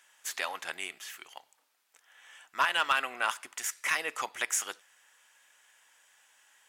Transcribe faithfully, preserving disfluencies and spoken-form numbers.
der Unternehmensführung. Meiner Meinung nach gibt es keine komplexere